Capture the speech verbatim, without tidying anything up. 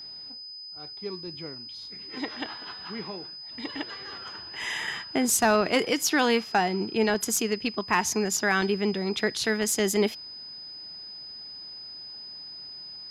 uh, kill the germs. We hope. And so it, it's really fun, you know, to see the people passing this around even during church services. And if